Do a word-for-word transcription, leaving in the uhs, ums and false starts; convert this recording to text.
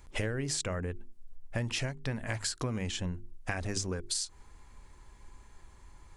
Harry started and checked an exclamation at his lips.